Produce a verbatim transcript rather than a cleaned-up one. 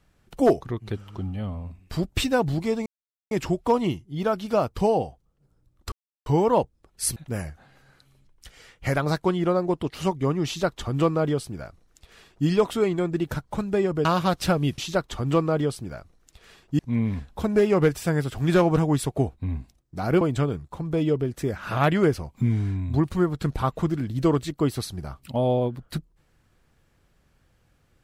고 그렇겠군요. 부피나 무게 등의 조건이 일하기가 더 더럽습니다. 네. 해당 사건이 일어난 것도 추석 연휴 시작 전전날이었습니다. 인력소의 인원들이 각 컨베이어 벨트 하하차 및 시작 전전날이었습니다. 이 음. 컨베이어 벨트상에서 정리작업을 하고 있었고 음. 나름의 저는 컨베이어 벨트의 하류에서 음. 물품에 붙은 바코드를 리더로 찍고 있었습니다. 어, 특...